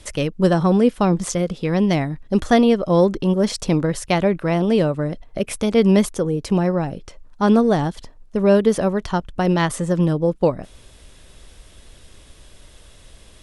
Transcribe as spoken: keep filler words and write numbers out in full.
landscape with a homely farmstead here and there, and plenty of old English timber scattered grandly over it, extended mistily to my right. On the left, the road is overtopped by masses of noble forest.